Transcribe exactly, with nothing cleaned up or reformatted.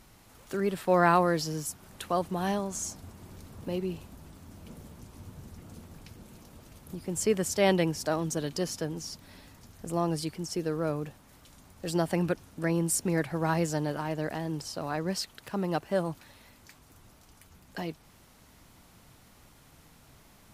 Three to four hours is twelve miles, maybe. You can see the standing stones at a distance, as long as you can see the road. There's nothing but rain-smeared horizon at either end, so I risked coming uphill. I...